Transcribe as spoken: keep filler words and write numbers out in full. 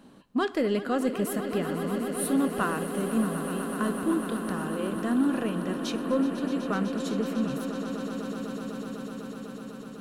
Molte delle cose che sappiamo sono parte di noi al punto tale da non renderci conto di quanto ci definiscono.